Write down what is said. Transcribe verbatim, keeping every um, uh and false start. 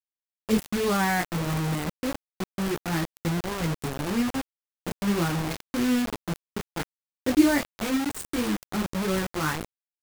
If you are romantic, if you are single and loyal, if you are married, if you are in the state of your life,